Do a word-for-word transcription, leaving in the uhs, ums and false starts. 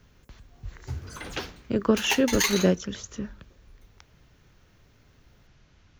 егор шип о предательстве